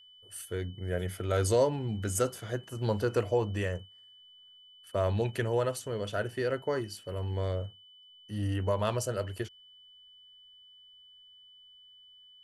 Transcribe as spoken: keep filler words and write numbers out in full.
في يعني في العظام بالذات في حتة منطقة الحوض دي يعني. فممكن هو نفسه ما يبقاش عارف يقرا كويس، فلما يبقى معاه مثلا الابلكيشن.